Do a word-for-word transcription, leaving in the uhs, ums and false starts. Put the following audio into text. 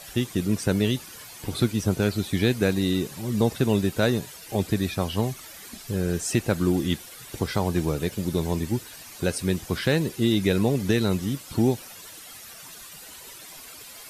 et donc ça mérite, pour ceux qui s'intéressent au sujet, d'aller d'entrer dans le détail en téléchargeant euh, ces tableaux. Et prochain rendez-vous avec, on vous donne rendez-vous la semaine prochaine et également dès lundi pour